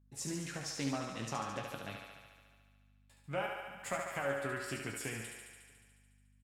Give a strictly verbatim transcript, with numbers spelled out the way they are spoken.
it's an interesting moment in time, definitely. That track characteristic that seemed